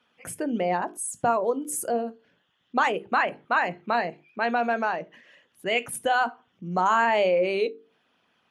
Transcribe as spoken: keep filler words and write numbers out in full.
sechsten März bei uns, äh, Mai, Mai, Mai, Mai, Mai, Mai, Mai, Mai, sechster Mai